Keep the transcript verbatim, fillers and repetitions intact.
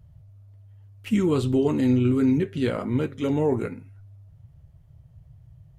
Pugh was born in Llwynnipa, mid Glamorgan.